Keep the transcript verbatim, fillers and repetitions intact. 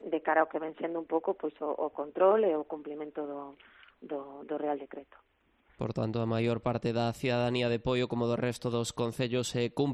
de cara ao que ven sendo un pouco pois o, o control e o cumprimento do, do, do Real Decreto. Por tanto, a maior parte da cidadanía de Poio como do resto dos concellos se cumpre